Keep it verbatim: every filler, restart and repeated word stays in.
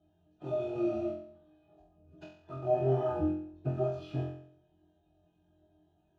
E agora eu posso